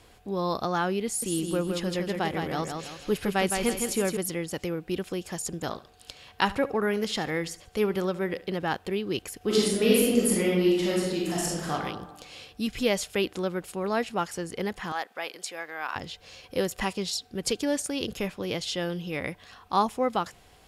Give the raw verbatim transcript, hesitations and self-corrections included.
will allow you to see where we chose our divider rails, which provides hints to our visitors that they were beautifully custom built. After ordering the shutters, they were delivered in about three weeks, which is amazing considering we chose to do custom coloring. U P S Freight delivered four large boxes in a pallet right into our garage. It was packaged meticulously and carefully as shown here. All four boxes